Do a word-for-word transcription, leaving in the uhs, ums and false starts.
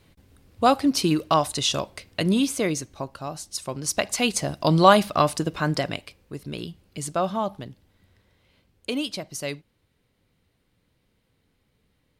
Welcome to Aftershock, a new series of podcasts from The Spectator on life after the pandemic, with me, Isabel Hardman. In each episode,